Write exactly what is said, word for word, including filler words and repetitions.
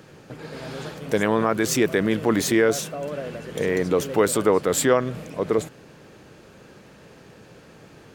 Tenemos más de siete mil policías en los puestos de votación, otros